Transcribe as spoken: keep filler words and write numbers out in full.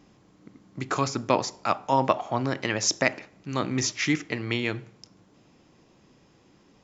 Because the bouts are all about honour and respect, not mischief and mayhem.